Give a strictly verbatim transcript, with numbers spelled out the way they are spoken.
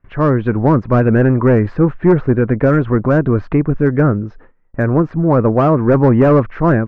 charged at once by the men in gray so fiercely that the gunners were glad to escape with their guns, and once more the wild rebel yell of triumph